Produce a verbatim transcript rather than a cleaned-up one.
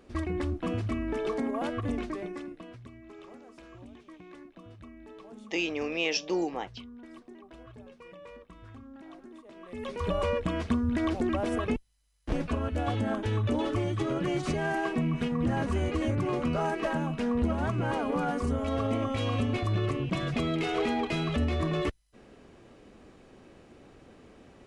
Ты не умеешь думать.